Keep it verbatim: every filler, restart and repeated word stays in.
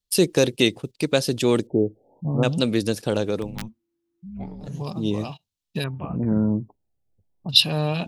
से करके खुद के पैसे जोड़ के मैं हम्म। अपना बिजनेस खड़ा करूंगा। वाह ये है। वाह, क्या बात। हम्म। अच्छा,